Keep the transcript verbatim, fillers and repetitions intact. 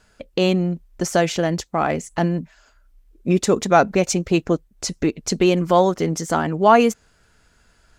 in the social enterprise. And you talked about getting people to be to be involved in design. Why is